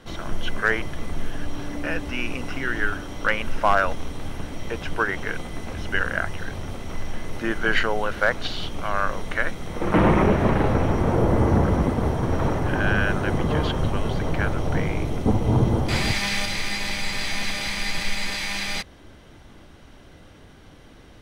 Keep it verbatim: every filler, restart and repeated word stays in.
Sounds great. And the interior rain file, it's pretty good. It's very accurate. The visual effects are okay. And let me just close the canopy.